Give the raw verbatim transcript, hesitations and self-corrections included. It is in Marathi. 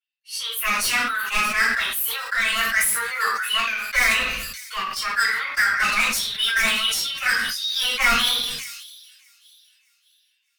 शेजारच्या मुलांना पैसे उकळण्यापासून रोखल्यानंतर त्यांच्याकडून आम्हाला जीवे मारण्याची धमकी येत आहे.